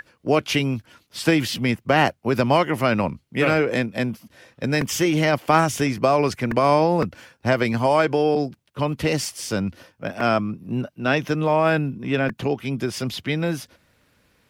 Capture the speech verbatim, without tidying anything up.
watching Steve Smith bat with a microphone on, you right. know, and, and and then see how fast these bowlers can bowl and having high ball contests and um, Nathan Lyon, you know, talking to some spinners.